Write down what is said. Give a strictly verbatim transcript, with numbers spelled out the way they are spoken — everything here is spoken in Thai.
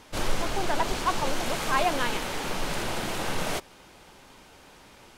แล้วคุณจะรับผิดชอบความรู้สึกลูกค้ายังไงอ่ะ